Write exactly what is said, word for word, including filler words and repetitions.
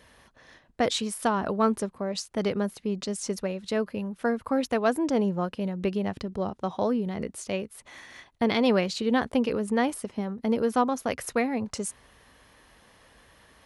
But she saw at once, of course, that it must be just his way of joking, for of course there wasn't any volcano big enough to blow up the whole United States. And anyway, she did not think it was nice of him, and it was almost like swearing to